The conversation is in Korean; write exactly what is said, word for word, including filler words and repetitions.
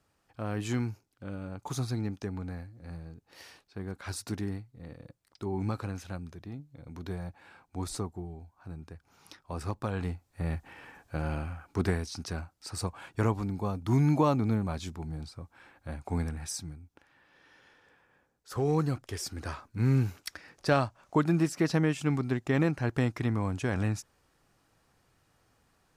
아, 요즘 어, 코 선생님 때문에 에, 저희가 가수들이 에, 또 음악하는 사람들이 무대에 못 서고 하는데 어서 빨리 예, 어, 무대에 진짜 서서 여러분과 눈과 눈을 마주 보면서 예, 공연을 했으면 소원이 없겠습니다. 음, 자, 골든디스크에 참여해주시는 분들께는 달팽이 크림의 원조 엘렌